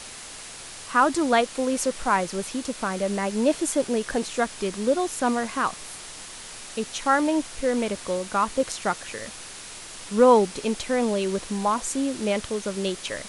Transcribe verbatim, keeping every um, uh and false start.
How delightfully surprised was he to find a magnificently constructed little summer house, a charming pyramidical Gothic structure, robed internally with mossy mantles of nature.